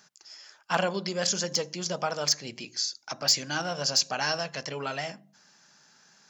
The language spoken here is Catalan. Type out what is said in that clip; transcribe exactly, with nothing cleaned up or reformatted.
Ha rebut diversos adjectius de part dels crítics: apassionada, desesperada, que treu l'alè...